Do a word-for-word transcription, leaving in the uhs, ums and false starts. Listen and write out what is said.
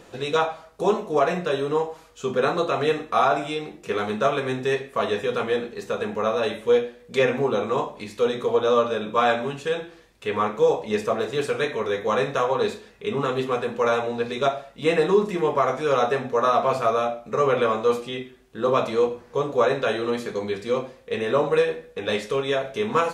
Liga con cuarenta y uno, superando también a alguien que lamentablemente falleció también esta temporada y fue Gerd Müller, ¿no? Histórico goleador del Bayern München, que marcó y estableció ese récord de cuarenta goles en una misma temporada de Bundesliga, y en el último partido de la temporada pasada Robert Lewandowski lo batió con cuarenta y uno y se convirtió en el hombre en la historia que más